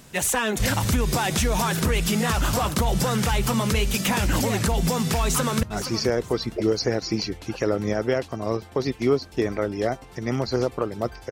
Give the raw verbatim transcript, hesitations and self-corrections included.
The sound, I feel bad, your heart's breaking out. Well, I've got one life, I'ma make it count. Only got one voice, I'ma make... Así sea de positivo ese ejercicio y que la unidad vea con ojos positivos que en realidad tenemos esa problemática.